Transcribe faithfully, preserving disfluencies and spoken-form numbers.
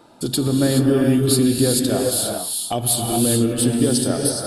To the main building, you can see the guest house. Opposite the main building, you can see the guest house.